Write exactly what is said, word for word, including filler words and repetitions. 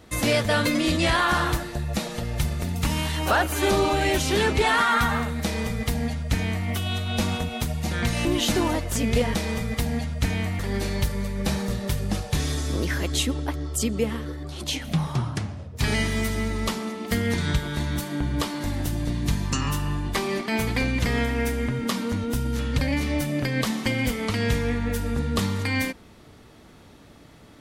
Светом меня поцелуешь, любя. Не жду от тебя, не хочу от тебя ничего.